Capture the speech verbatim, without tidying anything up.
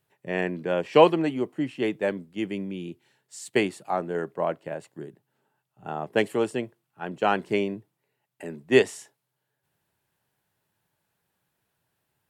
and uh, show them that you appreciate them giving me space on their broadcast grid. Uh, thanks for listening. I'm John Kane, and this